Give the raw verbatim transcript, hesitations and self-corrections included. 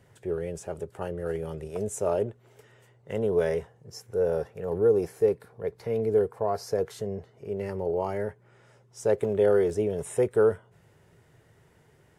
experience, have the primary on the inside. Anyway, it's the, you know, really thick rectangular cross-section enamel wire. Secondary is even thicker.